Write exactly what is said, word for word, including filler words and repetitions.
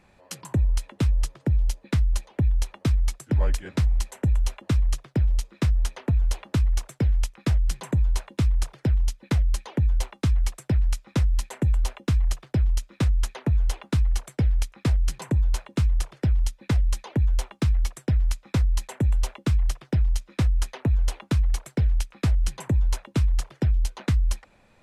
You like it?